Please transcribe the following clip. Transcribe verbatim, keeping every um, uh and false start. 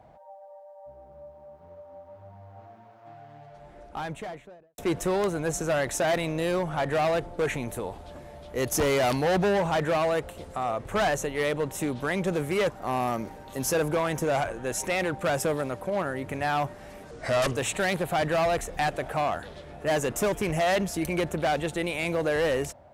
I'm Chad Schlett, S P Tools, and this is our exciting new hydraulic bushing tool. It's a uh, mobile hydraulic uh, press that you're able to bring to the vehicle. Um, instead of going to the, the standard press over in the corner, you can now have the strength of hydraulics at the car. It has a tilting head, so you can get to about just any angle there is.